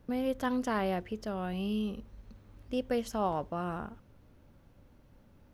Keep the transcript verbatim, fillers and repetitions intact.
ไม่ได้ตั้งใจอ่ะพี่จอยรีบไปสอบอ่ะ